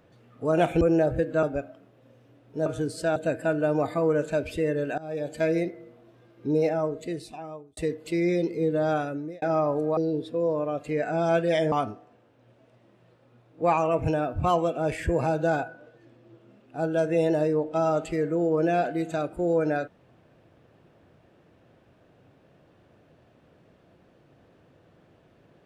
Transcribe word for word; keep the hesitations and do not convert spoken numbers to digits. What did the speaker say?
ونحن كنا في السابق نفس الساعة تكلم حول تفسير الآيتين مئة وتسعة وستين إلى مئة من سورة آل عمران، وعرفنا فضل الشهداء الذين يقاتلون لتكون